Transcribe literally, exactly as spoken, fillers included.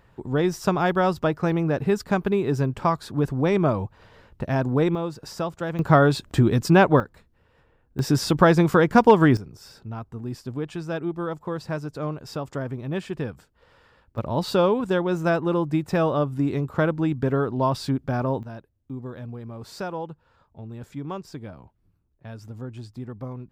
raised some eyebrows by claiming that his company is in talks with Waymo to add Waymo's self-driving cars to its network. This is surprising for a couple of reasons, not the least of which is that Uber, of course, has its own self-driving initiative. But also, there was that little detail of the incredibly bitter lawsuit battle that Uber and Waymo settled only a few months ago. As The Verge's Dieter Bohn